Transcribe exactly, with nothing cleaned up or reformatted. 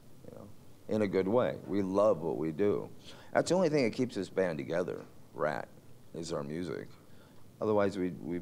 you know, in a good way. We love what we do. That's the only thing that keeps this band together, Rat, is our music. Otherwise, we'd, we'd